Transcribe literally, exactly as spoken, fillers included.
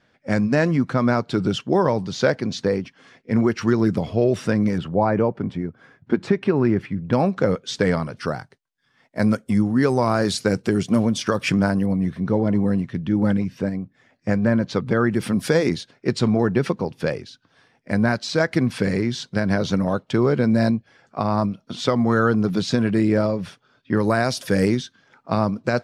And then you come out to this world, the second stage, in which really the whole thing is wide open to you, particularly if you don't go stay on a track and you realize that there's no instruction manual and you can go anywhere and you could do anything. And then it's a very different phase. It's a more difficult phase. And that second phase then has an arc to it. And then um, somewhere in the vicinity of your last phase, um, that